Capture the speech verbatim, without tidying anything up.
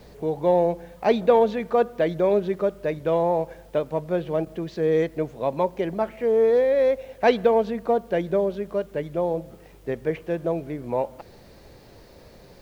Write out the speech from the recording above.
Fourgon, aïe dans une côte, aïe dans une côte, aïe dans. T'as pas besoin de tout ça, nous fera manquer le marché. Aïe dans une côte, aïe dans une côte, aïe dans. Dépêche-toi donc vivement.